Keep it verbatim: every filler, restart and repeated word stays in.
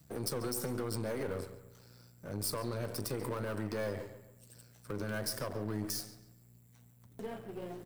until this thing goes negative. And so I'm going to have to take one every day for the next couple weeks. Again.